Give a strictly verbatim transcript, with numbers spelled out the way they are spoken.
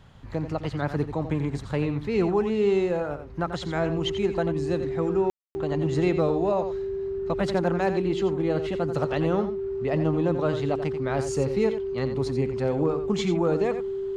كنتلاقيت مع فهاد الكومبين اللي كنت مخيم فيه، هو اللي تناقش مع المشكل، عطاني بزاف د الحلول، كان عنده تجربه هو. فبقيت كنهضر معاه قال لي شوف، قال لي هادشي غتضغط عليهم بانهم الا مبغاش يلاقيك مع السفير، يعني الدوسي ديالك انت هو كلشي هو هذاك،